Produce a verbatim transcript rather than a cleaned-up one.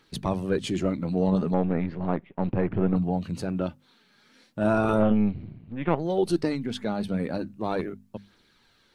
Pavlovich is ranked number one at the moment. He's like on paper the number one contender. Um, you got loads of dangerous guys, mate. I, like